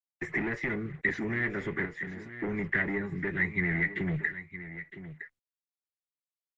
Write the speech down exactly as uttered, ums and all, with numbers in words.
destilación es una de las operaciones unitarias de la ingeniería química.